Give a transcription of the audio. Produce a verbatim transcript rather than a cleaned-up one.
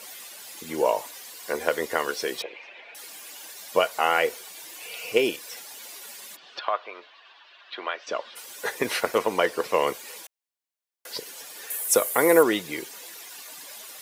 you all and having conversations. But I hate talking to myself in front of a microphone. So I'm going to read you